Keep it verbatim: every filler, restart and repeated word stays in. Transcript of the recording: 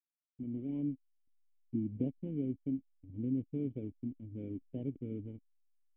Number one, the declaration of Minnesota as a static variable